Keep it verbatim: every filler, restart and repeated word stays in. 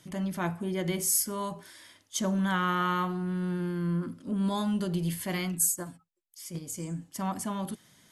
anni fa e quelli di adesso c'è una, un, un mondo di differenza. Sì, sì, siamo, siamo tutti.